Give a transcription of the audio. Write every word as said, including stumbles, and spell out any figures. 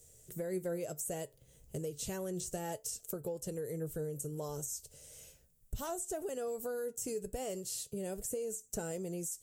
very, very upset, and they challenged that for goaltender interference and lost. Pasta went over to the bench, you know, because he has time, and he's